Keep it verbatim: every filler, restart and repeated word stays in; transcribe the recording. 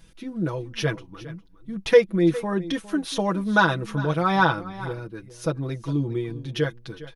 Do you know, gentlemen, you take me for a different sort of man from what I am, he added, suddenly gloomy and dejected.